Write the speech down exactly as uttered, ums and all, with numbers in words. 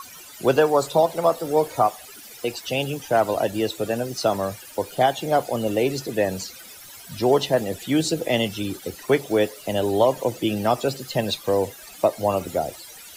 Whether it was talking about the World Cup, exchanging travel ideas for the end of the summer, or catching up on the latest events, George had an effusive energy, a quick wit, and a love of being not just a tennis pro, but one of the guys.